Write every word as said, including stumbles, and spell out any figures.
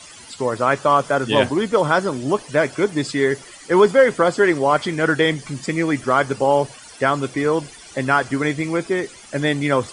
scores. I thought that as yeah. well. Louisville hasn't looked that good this year. It was very frustrating watching Notre Dame continually drive the ball down the field and not do anything with it. And then, you know,